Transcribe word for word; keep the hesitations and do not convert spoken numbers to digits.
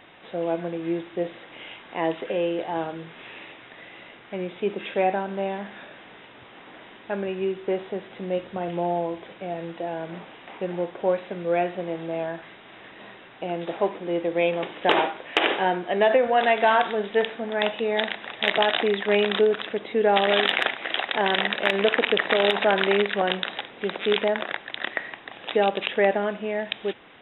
So I'm going to use this as a, um, and you see the tread on there? I'm going to use this as to make my mold, and um, then we'll pour some resin in there, and hopefully the rain will stop. Um, another one I got was this one right here. I bought these rain boots for two dollars, um, and look at the soles on these ones. Do you see them? See all the tread on here? With